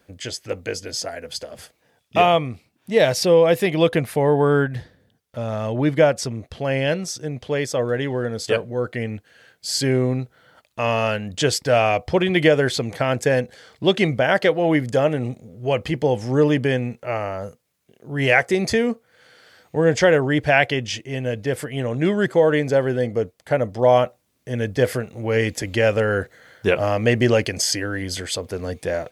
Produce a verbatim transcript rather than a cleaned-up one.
just the business side of stuff. Yeah. Um, yeah. So I think looking forward, uh, we've got some plans in place already. We're going to start yep. working soon on just uh, putting together some content, looking back at what we've done and what people have really been uh, reacting to. We're going to try to repackage in a different, you know, new recordings, everything, but kind of brought in a different way together. Yeah. Uh, maybe like in series or something like that.